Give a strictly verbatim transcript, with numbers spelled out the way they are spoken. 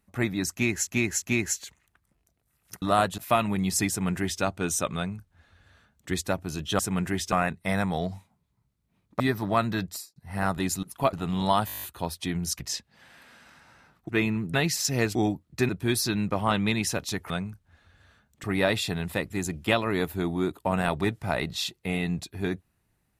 previous guest, guest, guest. Large fun when you see someone dressed up as something, dressed up as a giant, someone dressed up as an animal. Have you ever wondered how these quite-than-life costumes get? Been Nice has well, been the person behind many such a creation. In fact, there's a gallery of her work on our webpage, and her